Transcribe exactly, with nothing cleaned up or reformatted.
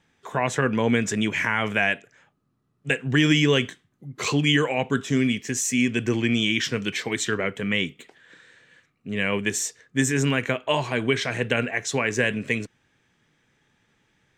crossroad moments and you have that that really like clear opportunity to see the delineation of the choice you're about to make. You know, this this isn't like a, oh, I wish I had done X, Y, Z and things.